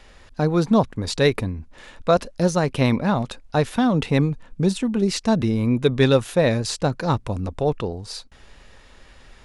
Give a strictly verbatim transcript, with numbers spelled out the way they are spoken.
I was not mistaken, but as I came out, I found him miserably studying the bill of fare stuck up on the portals.